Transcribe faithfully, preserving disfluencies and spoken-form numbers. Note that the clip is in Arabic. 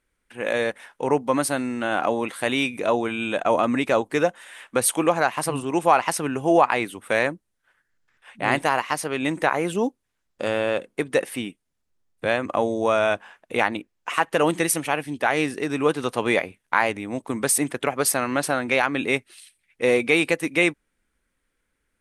آه، اوروبا مثلا او الخليج او ال... او امريكا او كده. بس كل واحد على حسب مم. ظروفه وعلى حسب اللي هو عايزه، فاهم؟ يعني انت ايوه. على حسب اللي انت عايزه آه، ابدأ فيه، فاهم؟ او آه، يعني حتى لو انت لسه مش عارف انت عايز ايه دلوقتي، ده طبيعي عادي. ممكن بس انت تروح، بس انا مثلا جاي عامل ايه، آه، جاي كاتب جاي